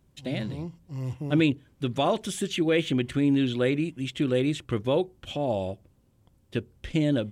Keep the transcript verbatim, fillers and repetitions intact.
standing. Mm-hmm, mm-hmm. I mean, the volatile situation between these lady, these two ladies provoked Paul to pen a